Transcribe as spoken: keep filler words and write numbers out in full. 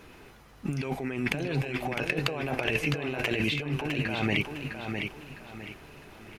Documentales del cuarteto han aparecido en la televisión pública americana.